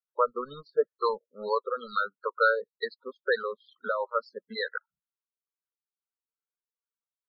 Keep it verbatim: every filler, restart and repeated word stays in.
Cuando un insecto u otro animal toca estos pelos, la hoja se pliega.